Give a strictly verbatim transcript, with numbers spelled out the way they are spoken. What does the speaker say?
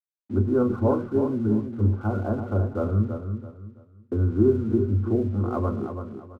Mit ihren Vorschlägen bin ich zum Teil einverstanden, in wesentlichen Punkten aber nicht.